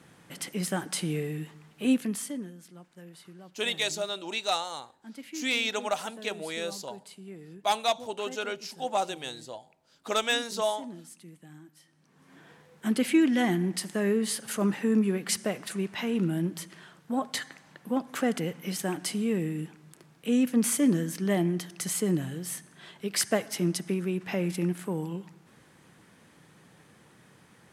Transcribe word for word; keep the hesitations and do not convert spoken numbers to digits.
Is that to you? Even sinners love those who love them. 주님께서는 우리가 주의 이름으로 함께 모여서 빵과 포도주를 주고받으면서 그러면서 And if you lend to those from whom you expect repayment, what what credit is that to you? Even sinners lend to sinners, expecting to be repaid in full.